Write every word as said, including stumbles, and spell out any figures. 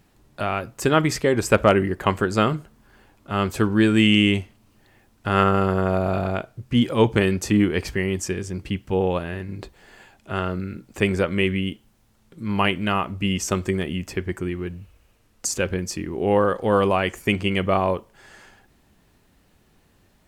uh, to not be scared to step out of your comfort zone, um, to really uh, be open to experiences and people and um, things that maybe might not be something that you typically would step into, or or like thinking about